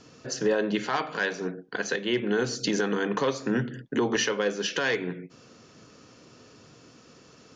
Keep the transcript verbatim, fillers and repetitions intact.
Es werden die Fahrpreise als Ergebnis dieser neuen Kosten logischerweise steigen.